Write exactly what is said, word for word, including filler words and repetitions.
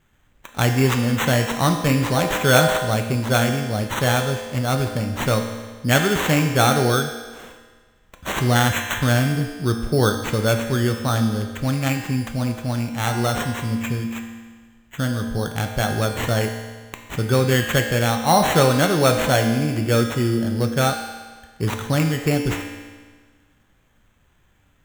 ideas and insights on things like stress, like anxiety, like Sabbath, and other things. So never the same dot org slash trend report. So that's where you'll find the twenty nineteen twenty twenty Adolescence in the Church Trend Report at that website. So go there, check that out. Also, another website you need to go to and look up is Claim Your Campus